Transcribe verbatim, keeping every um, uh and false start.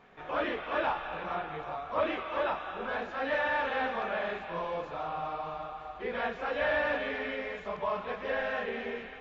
Olì, olà, mi fa, olì, olà, un bersagliere vorrei sposare. I bersaglieri son forti e fieri.